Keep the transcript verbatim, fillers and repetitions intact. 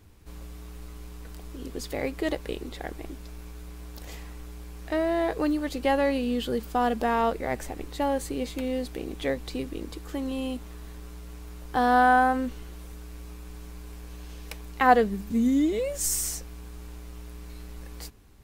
He was very good at being charming. Uh, when you were together, you usually fought about your ex having jealousy issues, being a jerk to you, being too clingy. Um, out of these,